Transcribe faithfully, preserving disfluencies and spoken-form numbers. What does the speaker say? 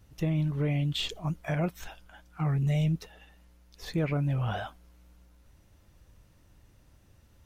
The mountain ranges on Earth are named Sierra Nevada.